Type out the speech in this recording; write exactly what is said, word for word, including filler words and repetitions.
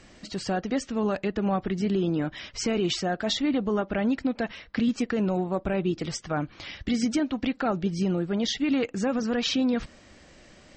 соответствовала этому определению. Вся речь Саакашвили была проникнута критикой нового правительства. Президент упрекал Бедзину Иванишвили за возвращение в